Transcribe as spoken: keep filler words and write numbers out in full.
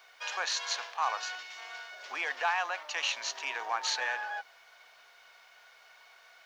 twists of policy. We are dialecticians, Tita once said.